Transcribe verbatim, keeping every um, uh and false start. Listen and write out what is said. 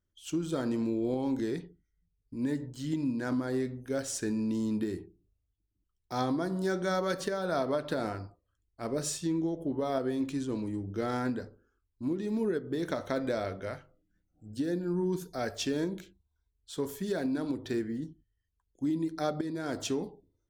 Susan Muwonge ne Jean Namayega Senninde. Amannya g'abakyala abataano abasinga okuba ab'enkizo mu Uganda mulimu Rebecca Kadaga, Jane Ruth Acheng, Sophia Namutebi, Queen Abenacho,